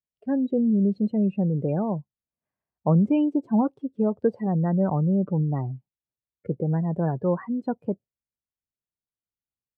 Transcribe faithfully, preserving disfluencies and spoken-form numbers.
현준 님이 신청해 주셨는데요. 언제인지 정확히 기억도 잘 안 나는 어느 봄날. 그때만 하더라도 한적했